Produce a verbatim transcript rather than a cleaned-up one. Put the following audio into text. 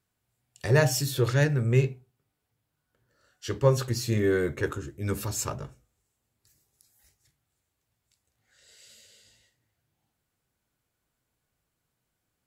Elle est assez sereine, mais je pense que c'est euh, quelque, une façade.